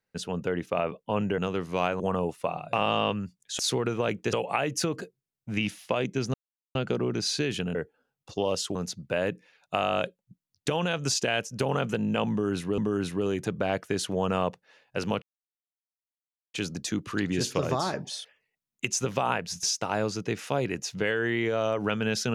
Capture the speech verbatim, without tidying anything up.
It's one thirty-five under another violent one oh five. Um, sort of like this. So I took the fight does not, not go to a decision or plus once bet. Uh, don't have the stats, don't have the numbers, numbers really to back this one up as much as the two previous Just fights. The vibes. It's the vibes, the styles that they fight. It's very uh, reminiscent